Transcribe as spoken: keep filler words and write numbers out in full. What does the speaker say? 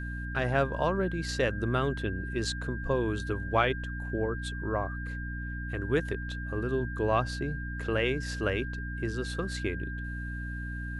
I have already said the mountain is composed of white quartz rock, and with it a little glossy clay slate is associated.